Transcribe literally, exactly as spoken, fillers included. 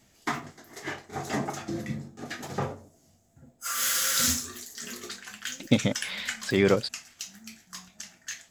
Sí, bro.